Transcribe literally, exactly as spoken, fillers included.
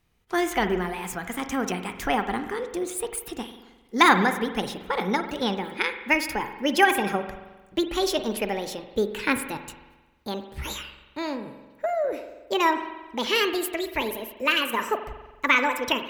Well, this is going to be my last one, because I told you I got twelve, but I'm going to do six today. Love must be patient. What a note to end on, huh? Verse twelve. Rejoice in hope. Be patient in tribulation. Be constant in prayer. Mm. Whew. You know, behind these three phrases lies the hope of our Lord's return.